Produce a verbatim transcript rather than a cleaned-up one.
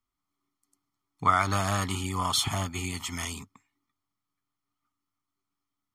وعلى آله وأصحابه أجمعين.